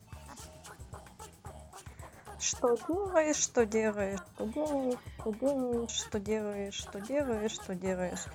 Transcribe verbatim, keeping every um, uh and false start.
Что делаешь, что делаешь, что делаешь, что делаешь, что делаешь, что делаешь, что делаешь.